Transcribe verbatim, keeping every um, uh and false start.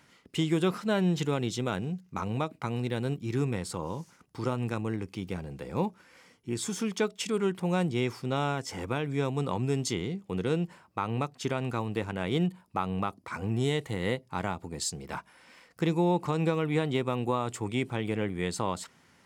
비교적 흔한 질환이지만 망막박리라는 이름에서 불안감을 느끼게 하는데요. 이 수술적 치료를 통한 예후나 재발 위험은 없는지 오늘은 망막 질환 가운데 하나인 망막박리에 대해 알아보겠습니다. 그리고 건강을 위한 예방과 조기 발견을 위해서